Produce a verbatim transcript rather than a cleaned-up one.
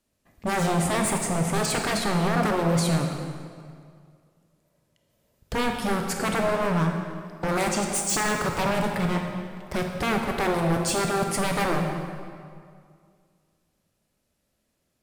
にじゅうさん節の聖書箇所を読んでみましょう。陶器を作る者は同じ土の塊から貴うことに用いる器だもん。